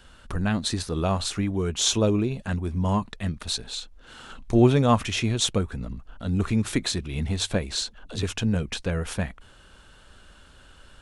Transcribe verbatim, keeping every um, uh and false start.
pronounces the last three words slowly and with marked emphasis, pausing after she has spoken them and looking fixedly in his face as if to note their effect.